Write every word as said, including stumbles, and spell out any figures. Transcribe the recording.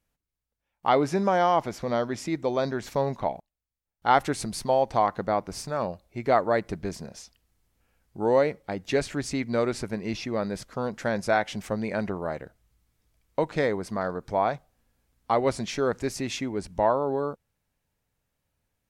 I was in my office when I received the lender's phone call. After some small talk about the snow, he got right to business. "Roy, I just received notice of an issue on this current transaction from the underwriter." "Okay," was my reply. I wasn't sure if this issue was borrower